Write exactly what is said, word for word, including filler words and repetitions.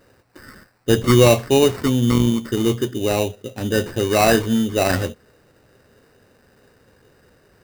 but you are forcing me to look at wealth and at horizons I have